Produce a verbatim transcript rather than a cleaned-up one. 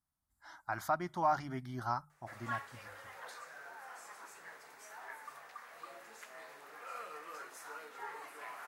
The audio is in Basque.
Alfabetoari begira ordenatu ditut.